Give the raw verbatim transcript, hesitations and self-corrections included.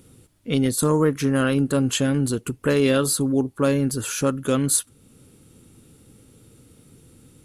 In its original intention, the two players would play in the shotgun split.